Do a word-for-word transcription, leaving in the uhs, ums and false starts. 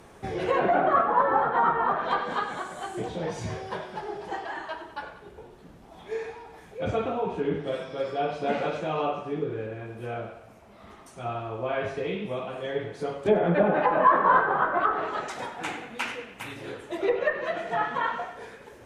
Good choice. That's not the whole truth, but, but that's, that, that's got a lot to do with it. And uh, uh, why I stayed? Well, I married him, so there, I'm done.